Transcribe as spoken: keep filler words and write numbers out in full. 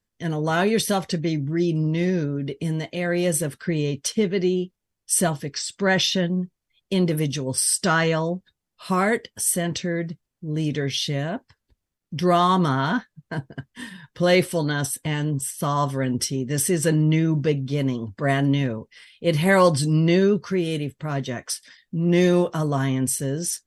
and allow yourself to be renewed in the areas of creativity, self-expression, individual style, heart-centered leadership, drama, playfulness, and sovereignty. This is a new beginning, brand new. It heralds new creative projects, new alliances,